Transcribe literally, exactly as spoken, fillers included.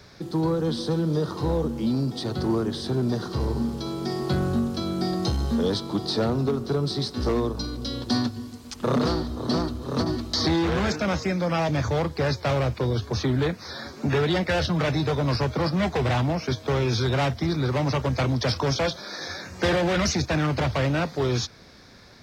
Tú eres el mejor, hincha, tú eres el mejor. Escuchando el transistor. Ra, ra, ra. Si no están haciendo nada mejor, que a esta hora todo es posible, deberían quedarse un ratito con nosotros. No cobramos, esto es gratis, les vamos a contar muchas cosas. Pero bueno, si están en otra faena, pues...